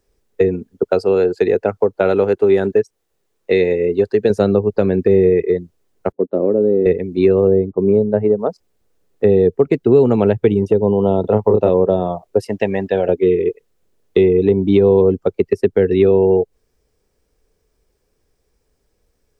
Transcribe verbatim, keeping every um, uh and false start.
En tu caso eh, sería transportar a los estudiantes. Eh, yo estoy pensando justamente en transportadora de envío de encomiendas y demás, eh, porque tuve una mala experiencia con una transportadora recientemente, ¿verdad? Que eh, el envío, el paquete se perdió